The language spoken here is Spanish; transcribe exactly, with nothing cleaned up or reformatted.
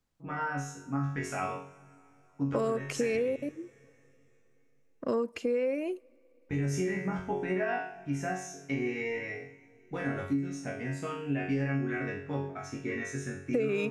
más, más pesado, junto con el Ok, sexy. ok. Pero si eres más popera, quizás, eh, bueno, los Beatles también son la piedra angular del pop, así que en ese sentido Sí.